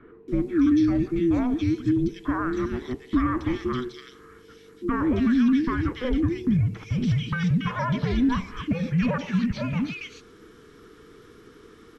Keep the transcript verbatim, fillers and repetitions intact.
But yourself involved in this kind of a sabotage. They're always trying to hold you. It's the power of your duties.